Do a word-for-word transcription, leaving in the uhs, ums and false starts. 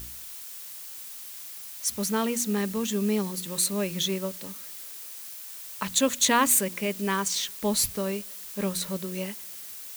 Spoznali sme Božiu milosť vo svojich životoch. A čo v čase, keď náš postoj rozhoduje?